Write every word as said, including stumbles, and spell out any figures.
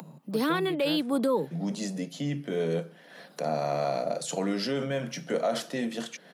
ध्यान ॾेई ॿुधो. Goodies d'équipe, euh, t'as... sur le jeu même, tu peux acheter virtu...